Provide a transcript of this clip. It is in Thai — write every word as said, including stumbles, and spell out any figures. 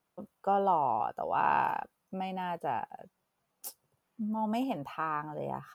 ก็หล่อ แต่ว่าไม่น่าจะ มองไม่เห็นทางเลยอะค่ะ